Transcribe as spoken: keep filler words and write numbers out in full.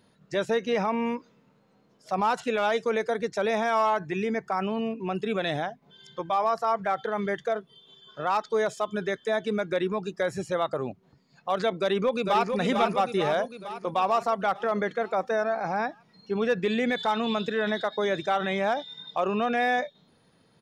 जैसे कि हम समाज की लड़ाई को लेकर के चले हैं और दिल्ली में कानून मंत्री बने हैं, तो बाबा साहब डॉक्टर अंबेडकर रात को यह सपने देखते हैं कि मैं गरीबों की कैसे सेवा करूं, और जब गरीबों की बात नहीं बन पाती है तो बाबा साहब डॉक्टर अंबेडकर कहते हैं कि मुझे दिल्ली में कानून मंत्री रहने का कोई अधिकार नहीं है, और उन्होंने